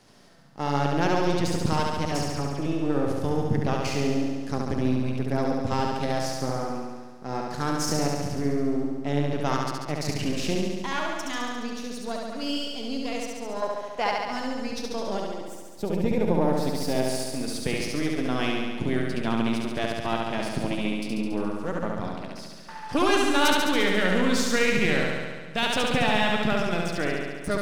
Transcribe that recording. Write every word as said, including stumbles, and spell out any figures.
Uh, not only just a podcast company, we're a full production company. We develop podcasts from uh, concept through end of execution. Our town reaches what we and you guys call that unreachable audience. So indicative of our success in the space, three of the nine queer teen nominees for Best Podcast twenty eighteen were Forever Dog Podcasts. Who is not queer here? Who is straight here? That's okay, I have a cousin that's straight. So